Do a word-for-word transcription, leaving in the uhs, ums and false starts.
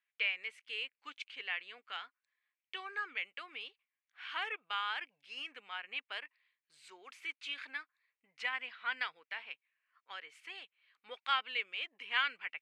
Tennis کے کچھ کھلاڑیوں کا ٹورنامنٹوں میں ہر بار گیند مارنے پر زور سے چیخنا جارحانہ ہوتا ہے اور اس سے مقابلے میں دھیان بھٹکتا ہے۔